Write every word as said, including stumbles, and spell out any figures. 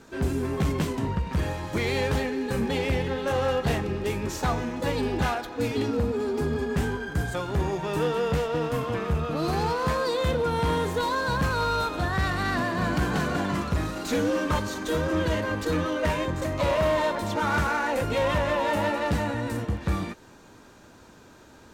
We're in the middle of ending something that we lose over. Oh, it was over. Too much, too little, too late to ever try again.